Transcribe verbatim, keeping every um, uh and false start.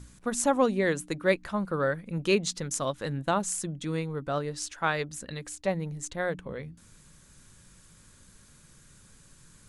For several years, the great conqueror engaged himself in thus subduing rebellious tribes and extending his territory.